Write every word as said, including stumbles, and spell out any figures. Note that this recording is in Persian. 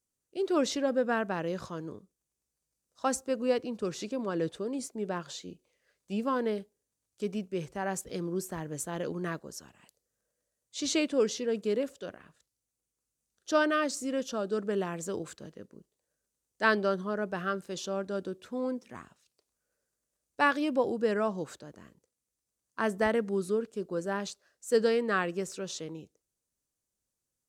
این ترشی را ببر برای خانم. خواست بگوید این ترشی که مال تو نیست میبخشی. دیوانه که دید بهتر است امروز سر به سر او نگذارد. شیشه ترشی را گرفت و رفت. چانه‌اش زیر چادر به لرزه افتاده بود. دندانها را به هم فشار داد و تند رفت. بقیه با او به راه افتادند. از در بزرگ که گذشت صدای نرگس را شنید.